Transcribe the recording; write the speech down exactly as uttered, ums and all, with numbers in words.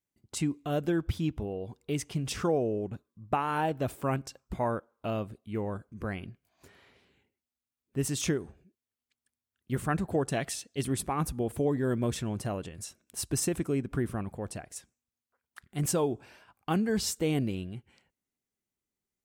to other people is controlled by the front part of your brain. This is true. Your frontal cortex is responsible for your emotional intelligence, specifically the prefrontal cortex. And so understanding